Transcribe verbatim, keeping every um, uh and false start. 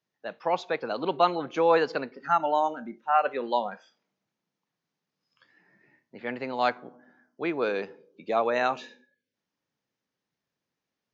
That prospect of that little bundle of joy that's going to come along and be part of your life. If you're anything like we were, you go out,